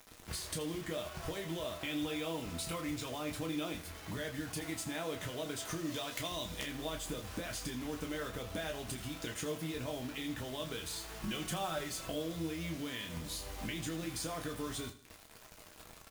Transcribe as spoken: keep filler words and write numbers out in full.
Toluca, Puebla, and Leon starting July twenty-ninth. Grab your tickets now at Columbus Crew dot com and watch the best in North America battle to keep the trophy at home in Columbus. No ties, only wins. Major League Soccer versus